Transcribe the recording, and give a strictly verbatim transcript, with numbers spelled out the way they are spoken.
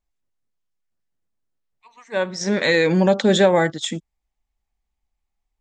Olur ya bizim e, Murat Hoca vardı çünkü.